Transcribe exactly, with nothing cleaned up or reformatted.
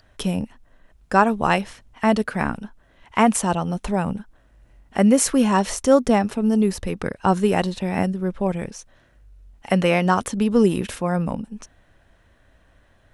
king, got a wife and a crown, and sat on the throne. And this we have still damp from the newspaper of the editor and the reporters, and they are not to be believed for a moment.